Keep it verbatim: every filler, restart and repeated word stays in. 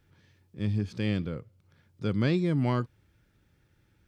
in his stand-up. The Meghan Markle